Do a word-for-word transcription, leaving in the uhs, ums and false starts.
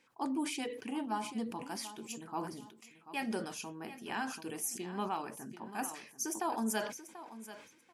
odbył się prywatny pokaz sztucznych ogniw. Jak donoszą media, które sfilmowały ten pokaz, został on zatrzymany